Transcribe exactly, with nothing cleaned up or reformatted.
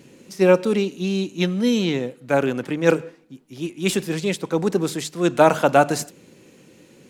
В литературе и иные дары. Например, есть утверждение, что как будто бы существует дар ходатайства.